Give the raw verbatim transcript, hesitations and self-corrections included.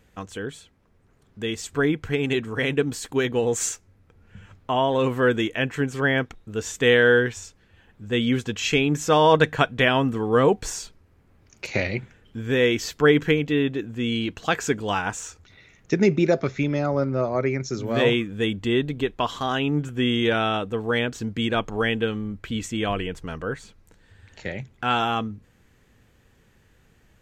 announcers. They spray painted random squiggles all over the entrance ramp, the stairs. They used a chainsaw to cut down the ropes. Okay. They spray painted the plexiglass. Didn't they beat up a female in the audience as well? They they did get behind the uh, the ramps and beat up random P C audience members. Okay. Um.